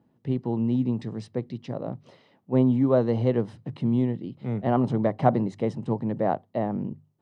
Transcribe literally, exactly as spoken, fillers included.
people needing to respect each other when you are the head of a community. Mm. And I'm not talking about Cub in this case, I'm talking about um,